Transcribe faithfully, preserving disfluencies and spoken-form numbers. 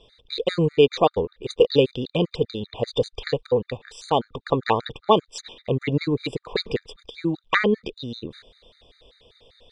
The only trouble is that Lady Enterdean has just telephoned her son to come down at once and renew his acquaintance with you and Eve.